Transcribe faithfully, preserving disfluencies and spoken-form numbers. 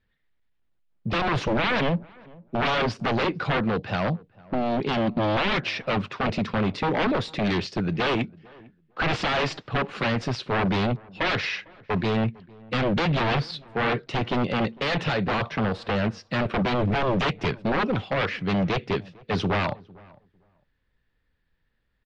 Delos one was the late Cardinal Pell, who in March of twenty twenty-two, almost two years to the date, criticized Pope Francis for being harsh, for being ambiguous, for taking an anti-doctrinal stance, and for being vindictive, more than harsh, vindictive as well.